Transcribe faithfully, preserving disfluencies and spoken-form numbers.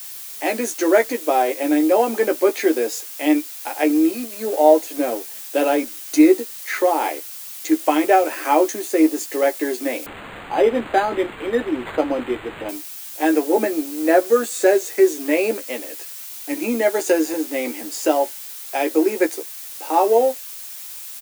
and is directed by, and I know I'm going to butcher this, and I need you all to know that I did try to find out how to say this director's name. I even found an interview someone did with him, and the woman never says his name in it, and he never says his name himself. I believe it's Paweł